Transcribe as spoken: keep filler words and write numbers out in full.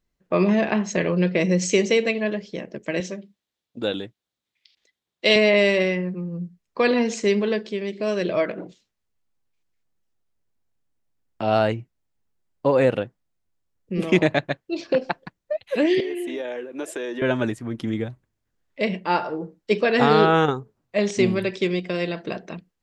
Vamos a hacer uno que es de ciencia y tecnología, ¿te parece? Dale. Eh, ¿cuál es el símbolo químico del oro? Ay. O R. No. ¿Qué decía? Era- No sé, yo era malísimo en química. Es A U. ¿Y cuál es el, Ah. el símbolo mm, químico de la plata?